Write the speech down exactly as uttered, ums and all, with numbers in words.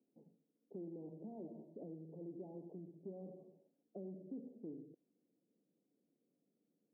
Che ina paucs ein colligiau cun Pier ei fich fetg.